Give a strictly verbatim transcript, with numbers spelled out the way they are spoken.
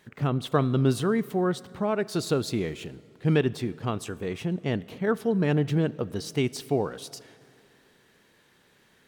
It comes from the Missouri Forest Products Association, committed to conservation and careful management of the state's forests.